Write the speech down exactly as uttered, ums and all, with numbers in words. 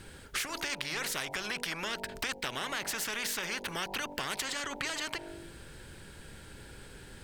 શું તે ગિયર સાયકલની કિંમત તે તમામ એક્સેસરીઝ સહિત માત્ર પાંચ હજાર રૂપિયા જ હતી?